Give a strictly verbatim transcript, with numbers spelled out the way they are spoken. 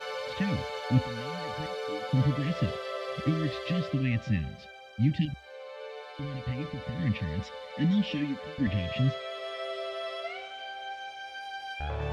Two, with the name you're paying for from Progressive. It works just the way it sounds. You tell you want to pay for car insurance, and they'll show you coverage options